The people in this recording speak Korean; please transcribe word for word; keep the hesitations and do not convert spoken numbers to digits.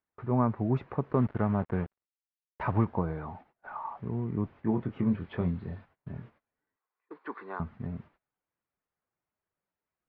그동안 보고 싶었던 드라마들 다 볼 거예요. 야, 요, 요, 요것도 기분 좋죠, 이제. 네. 쭉쭉 그냥. 네.